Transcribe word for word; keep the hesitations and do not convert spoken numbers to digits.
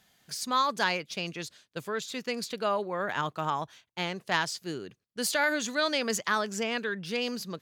Small diet changes. The first two things to go were alcohol and fast food. The star, whose real name is Alexander James